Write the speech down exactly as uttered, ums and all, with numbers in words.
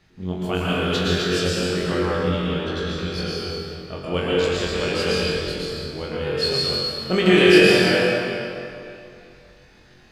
You won't find out which is regarding of, of what is what it is. Let me do this.